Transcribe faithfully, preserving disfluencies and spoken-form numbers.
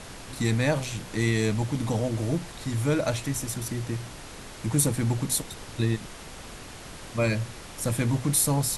qui émergent et beaucoup de grands groupes qui veulent acheter ces sociétés. Du coup, ça fait beaucoup de sens. Les... Ouais, ça fait beaucoup de sens